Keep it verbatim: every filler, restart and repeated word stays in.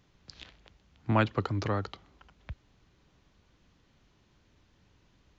мать по контракту